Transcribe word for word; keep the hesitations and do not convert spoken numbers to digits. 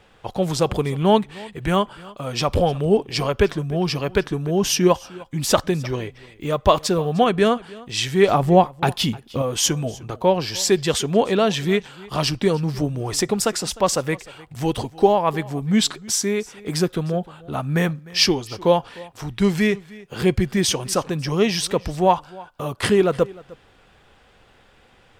Alors quand vous apprenez une langue, eh bien, euh, j'apprends un mot, je répète le mot, je répète le mot sur une certaine durée. Et à partir d'un moment, eh bien, je vais avoir acquis euh, ce mot, d'accord? Je sais dire ce mot et là, je vais rajouter un nouveau mot. Et c'est comme ça que ça se passe avec votre corps, avec vos muscles. C'est exactement la même chose, d'accord? Vous devez répéter sur une certaine durée jusqu'à pouvoir euh, créer l'adaptation.